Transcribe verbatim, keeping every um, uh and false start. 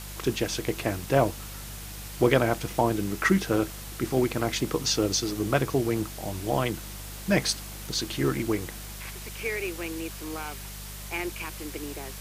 to Jessica Kandel. We're going to have to find and recruit her before we can actually put the services of the medical wing online. Next, the security wing. The security wing needs some love, and Captain Benitez.